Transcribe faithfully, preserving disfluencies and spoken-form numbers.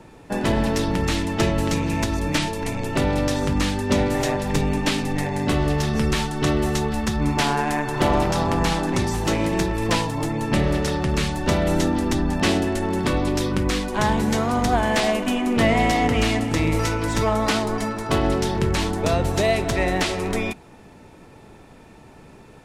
Back then